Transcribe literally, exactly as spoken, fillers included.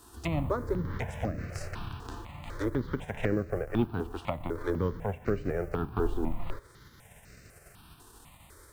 And Bunting explains. You can switch the camera from any player's perspective in both first person and third person.